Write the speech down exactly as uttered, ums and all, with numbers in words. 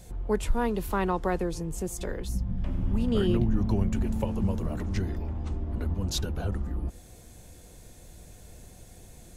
We're trying to find all brothers and sisters. We need... I know you're going to get Father Mother out of jail, and I'm one step ahead of you.